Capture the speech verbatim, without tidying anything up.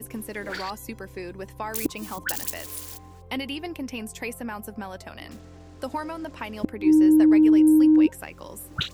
is considered a raw superfood with far-reaching health benefits, and it even contains trace amounts of melatonin, the hormone the pineal produces that regulates sleep-wake cycles.